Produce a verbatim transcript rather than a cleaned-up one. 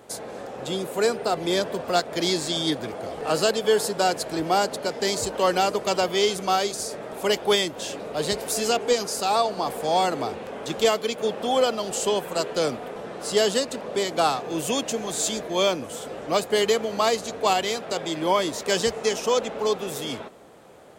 de enfrentamento para a crise hídrica. As adversidades climáticas têm se tornado cada vez mais frequentes. A gente precisa pensar uma forma de que a agricultura não sofra tanto. Se a gente pegar os últimos cinco anos, nós perdemos mais de quarenta bilhões que a gente deixou de produzir.